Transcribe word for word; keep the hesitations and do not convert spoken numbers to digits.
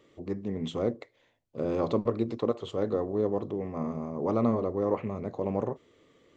وجدي من سوهاج. آه، يعتبر جدي اتولد في سوهاج، ابويا برضو ما ولا انا ولا ابويا رحنا هناك ولا مره.